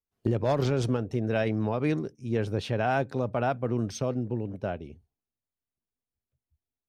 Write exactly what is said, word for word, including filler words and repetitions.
Llavors es mantindrà immòbil i es deixarà aclaparar per un son voluntari.